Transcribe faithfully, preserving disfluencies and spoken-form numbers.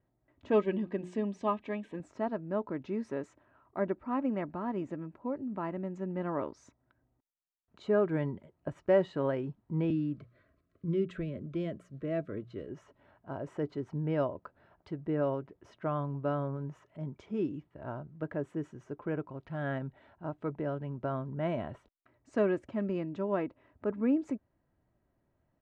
Children who consume soft drinks instead of milk or juices are depriving their bodies of important vitamins and minerals. Children especially need nutrient-dense beverages uh, such as milk to build strong bones and teeth uh, because this is a critical time uh, for building bone mass. Sodas can be enjoyed, but Ream suggests